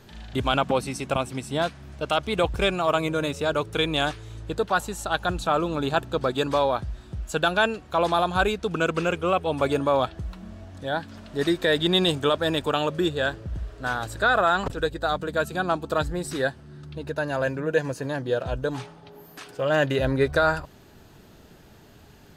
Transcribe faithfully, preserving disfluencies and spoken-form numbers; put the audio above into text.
di mana posisi transmisinya. Tetapi doktrin orang Indonesia, doktrinnya itu pasti akan selalu melihat ke bagian bawah. Sedangkan kalau malam hari itu benar-benar gelap om bagian bawah. Ya, jadi kayak gini nih gelapnya nih kurang lebih ya. Nah sekarang sudah kita aplikasikan lampu transmisi ya. Ini kita nyalain dulu deh mesinnya biar adem. Soalnya di M G K